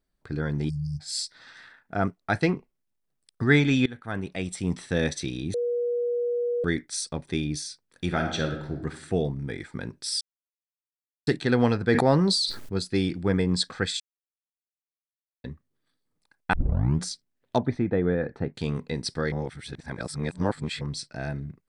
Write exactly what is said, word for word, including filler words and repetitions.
popular in the U S. Um, I think really you look around the eighteen thirties, roots of these evangelical reform movements. In particular, one of the big ones was the Women's Christian. And obviously they were taking inspiration from um,